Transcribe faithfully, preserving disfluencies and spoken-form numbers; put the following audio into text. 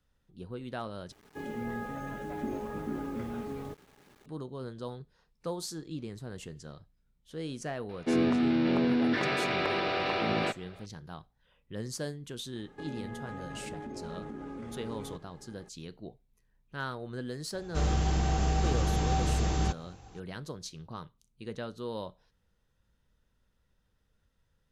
也会遇到了步读过程中都是一连串的选择，所以在我前天跟学员分享到，人生就是一连串的选择，最后所导致的结果。那我们的人生呢，会有所谓的选择，有两种情况，一个叫做